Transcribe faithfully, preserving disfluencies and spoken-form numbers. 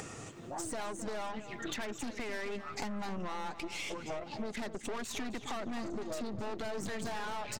Salesville, Tracy Ferry, and Lone Rock. We've had the forestry department with two bulldozers out.